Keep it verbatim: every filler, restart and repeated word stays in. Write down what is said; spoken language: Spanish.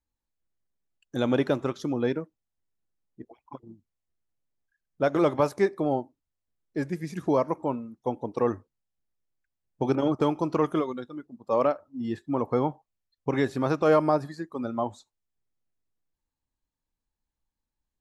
El American Truck Simulator. Igual con- La- lo que pasa es que como es difícil jugarlo con, con control. Porque tengo, tengo un control que lo conecto a mi computadora y es como lo juego. Porque se me hace todavía más difícil con el mouse.